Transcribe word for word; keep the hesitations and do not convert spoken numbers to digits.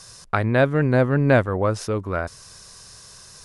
I never, never, never was so glad.